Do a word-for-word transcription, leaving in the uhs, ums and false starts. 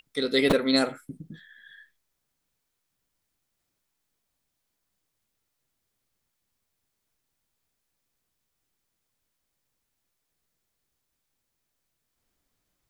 que lo tenés que terminar.